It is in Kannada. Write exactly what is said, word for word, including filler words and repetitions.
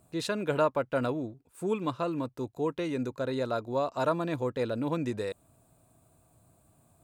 ಕಿಶನ್ಗಢ ಪಟ್ಟಣವು ಫೂಲ್ ಮಹಲ್ ಮತ್ತು ಕೋಟೆ ಎಂದು ಕರೆಯಲಾಗುವ ಅರಮನೆ ಹೋಟೆಲ್ ಅನ್ನು ಹೊಂದಿದೆ.